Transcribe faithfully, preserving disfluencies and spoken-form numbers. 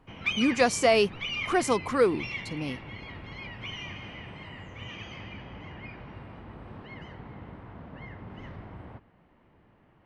You just say, Crystal Crew to me.